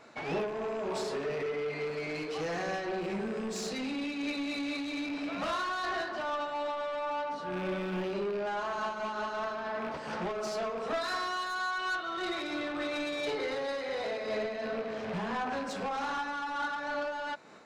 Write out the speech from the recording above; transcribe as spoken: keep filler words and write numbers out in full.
Oh, say, can you see by the dawn's early light what so proudly we hailed at the twilight?